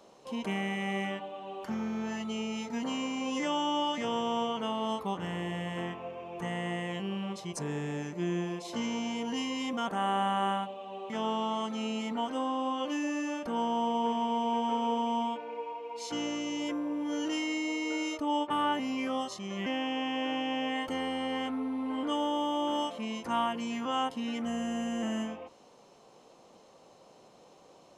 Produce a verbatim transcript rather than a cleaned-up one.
聞け国々よ喜べ天地尽しりまた世に戻ると真理と愛を教え天の光は君